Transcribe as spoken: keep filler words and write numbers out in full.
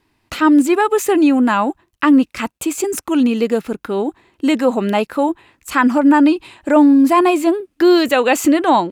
थामजिबा बोसोरनि उनाव आंनि खाथिसिन स्कुलनि लोगोफोरखौ लोगो हमनायखौ सानहरनानै रंजानायजों गोजावगासिनो दं।